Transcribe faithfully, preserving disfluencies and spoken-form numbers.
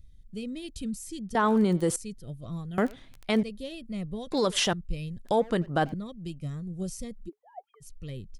They made him sit down in the seat of honor, and again a bottle of champagne, opened but not begun, was set beside his plate.